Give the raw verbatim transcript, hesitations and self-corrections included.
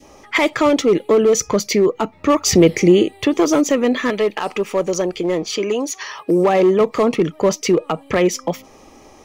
Headcount will always cost you approximately two thousand seven hundred up to four thousand Kenyan shillings, while low count will cost you a price of